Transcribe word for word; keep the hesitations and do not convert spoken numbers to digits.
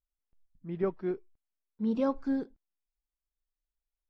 魅力、魅力。